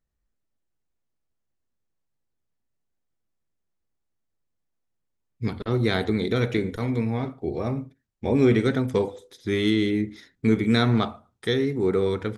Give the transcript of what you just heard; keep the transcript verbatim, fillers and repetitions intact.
Mặc áo dài tôi nghĩ đó là truyền thống văn hóa của mỗi người đều có trang phục, thì người Việt Nam mặc cái bộ đồ trang